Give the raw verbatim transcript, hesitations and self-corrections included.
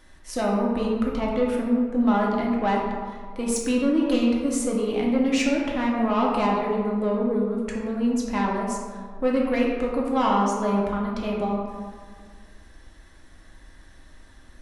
So, being protected from the mud and wet, they speedily gained the city, and in a short time were all gathered in the low room of Tourmaline's palace, where the great Book of Laws lay upon a table.